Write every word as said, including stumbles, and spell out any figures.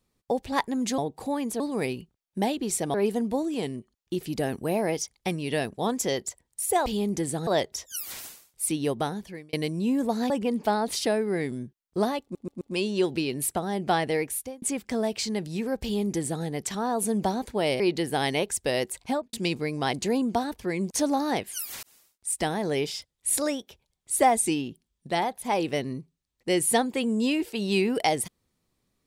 or platinum jewel, coins, or jewelry. Maybe some or even bullion. If you don't wear it and you don't want it, sell and design it. See your bathroom in a new elegant bath showroom. Like me, you'll be inspired by their extensive collection of European designer tiles and bathware. Design experts helped me bring my dream bathroom to life. Stylish, sleek, sassy. That's Haven. There's something new for you as